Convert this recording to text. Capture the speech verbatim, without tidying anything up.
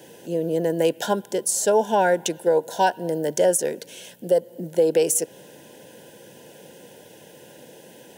Union, and they pumped it so hard to grow cotton in the desert that they basically